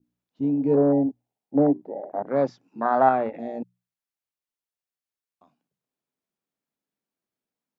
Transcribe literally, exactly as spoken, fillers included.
hingga Res Malai and